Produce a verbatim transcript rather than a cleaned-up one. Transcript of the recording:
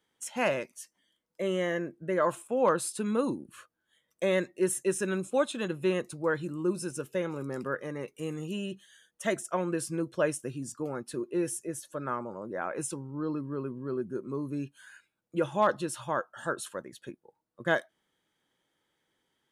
protect, and they are forced to move. And it's it's an unfortunate event where he loses a family member, and it, and he takes on this new place that he's going to. It's it's phenomenal, y'all. It's a really, really, really good movie. Your heart just heart hurts for these people. Okay.